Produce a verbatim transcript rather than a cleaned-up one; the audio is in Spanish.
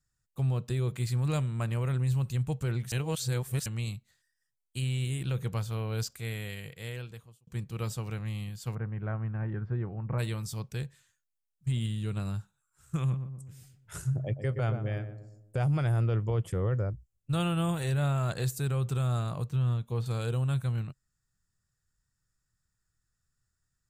como te digo, que hicimos la maniobra al mismo tiempo, pero el cervo se fue a mí. Y lo que pasó es que él dejó su pintura sobre mi, sobre mi lámina y él se llevó un rayonzote y yo nada. Es que también estás manejando el bocho, ¿verdad? No, no, no, era, este era otra, otra cosa, era una camioneta.